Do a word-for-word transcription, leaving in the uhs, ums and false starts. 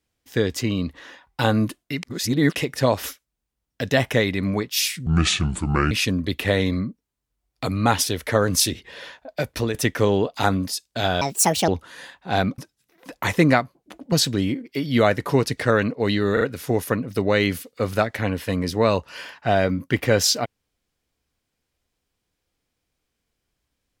thirteen. And it was really kicked off a decade in which misinformation became a massive currency, a political and uh, social. Um, I think that possibly you either caught a current or you were at the forefront of the wave of that kind of thing as well, um, because I